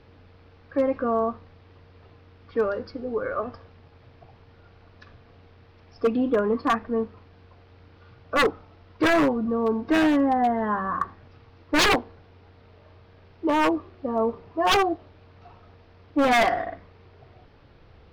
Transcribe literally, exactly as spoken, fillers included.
Critical. Joy to the world. Sticky, don't attack me. Oh! No! No! No! No! No! No! Yeah!